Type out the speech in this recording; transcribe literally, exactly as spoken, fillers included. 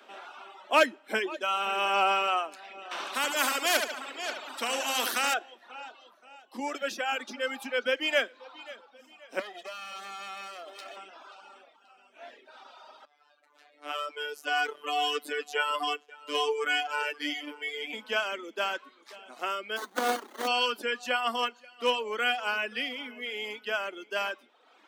آی حیدر همه همه تا آخر کور به شهر کی نمیتونه ببینه. حیدر همه ذرات جهان دور علی میگردد، همه ذرات جهان دور علی میگردد.